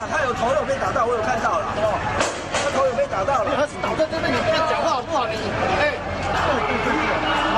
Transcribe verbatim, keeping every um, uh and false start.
他有头有被打到，我有看到了，哦，他头有被打到了。他是倒在这边，你不要讲话好不好？你，哎。